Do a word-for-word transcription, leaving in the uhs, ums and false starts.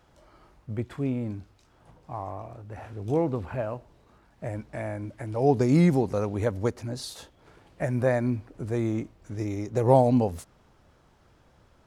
between uh, the, the world of hell and, and, and all the evil that we have witnessed, and then the, the, the realm of